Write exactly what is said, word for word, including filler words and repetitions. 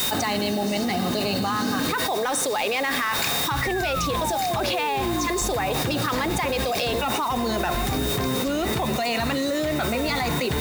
ใจในโมเมนต์ไหนของตัวเองบ้างคะถ้าผมเราสวยเนี่ยนะคะพอขึ้นเวทีก็จะโอเคฉันสวยมีความมั่นใจในตัวเองเราพอเอามือแบบวืบผมตัวเองแล้วมันลื่นแบบไม่มีอะไรติด